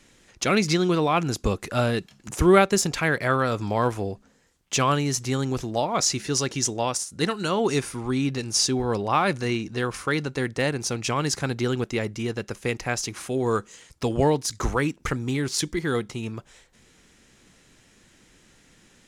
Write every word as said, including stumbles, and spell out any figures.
Johnny's dealing with a lot in this book. Uh, throughout this entire era of Marvel, Johnny is dealing with loss. He feels like he's lost. They don't know if Reed and Sue are alive. They, they're afraid that they're dead, and so Johnny's kind of dealing with the idea that the Fantastic Four, the world's great premier superhero team,